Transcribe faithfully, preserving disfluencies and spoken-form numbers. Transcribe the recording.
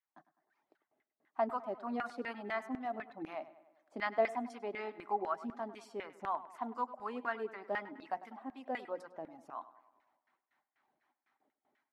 한국 대통령실은 이날 성명을 통해 지난달 삼십일일 미국 워싱턴 디씨에서 삼국 고위관리들 간 이 같은 합의가 이루어졌다면서